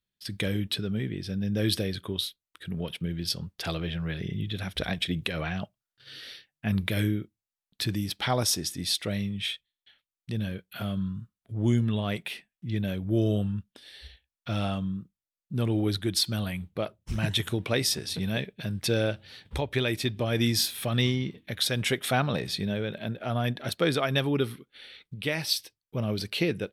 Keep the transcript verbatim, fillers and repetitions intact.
to go to the movies. And in those days, of course, you couldn't watch movies on television really. You did have to actually go out and go to these palaces, these strange, you know, um, womb-like, you know, warm, um, not always good smelling, but magical places, you know, and uh, populated by these funny, eccentric families, you know, and and, and I, I suppose I never would have guessed when I was a kid that